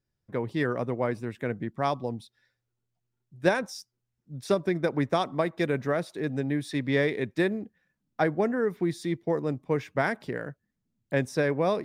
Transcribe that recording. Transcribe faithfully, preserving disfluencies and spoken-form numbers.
go here. Otherwise, there's going to be problems. That's something that we thought might get addressed in the new C B A. It didn't. I wonder if we see Portland push back here and say, well,